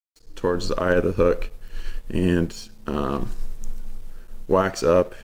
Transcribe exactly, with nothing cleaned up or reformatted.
towards the eye of the hook and um, wax up